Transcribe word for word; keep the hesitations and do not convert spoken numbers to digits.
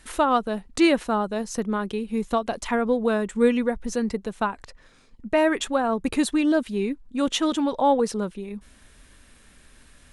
"Father, dear father," said Maggie, who thought that terrible word really represented the fact, "bear it well, because we love you. Your children will always love you."